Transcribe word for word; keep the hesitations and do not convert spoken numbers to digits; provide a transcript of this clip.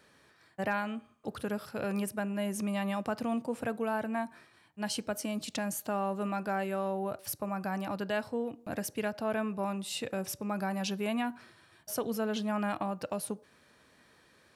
ran, u których niezbędne jest zmienianie opatrunków regularne. Nasi pacjenci często wymagają wspomagania oddechu respiratorem bądź wspomagania żywienia. Są uzależnione od osób